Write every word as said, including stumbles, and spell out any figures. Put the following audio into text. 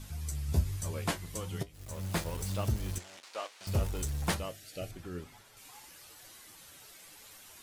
Oh wait, the phone's ringing. Hold, hold it. Stop the music. Stop. Stop the. Stop. Stop the groove.